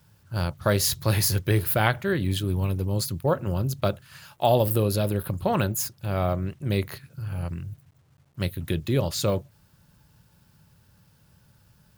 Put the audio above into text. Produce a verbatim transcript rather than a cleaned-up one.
Uh, price plays a big factor, usually one of the most important ones, but all of those other components um, make um, make a good deal. So